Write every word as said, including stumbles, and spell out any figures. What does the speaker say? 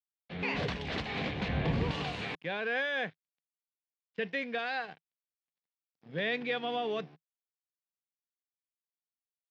क्या रे सेटिंग वेंगे मामा